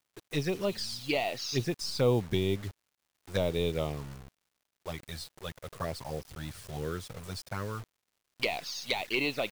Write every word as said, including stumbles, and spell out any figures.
Is it like yes? Is it so big that it um like is like across all three floors of this tower? Yes, yeah, it is like